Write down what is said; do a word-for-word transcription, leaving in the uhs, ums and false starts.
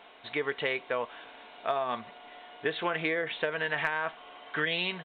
give or take though. Um, this one here, seven and a half green.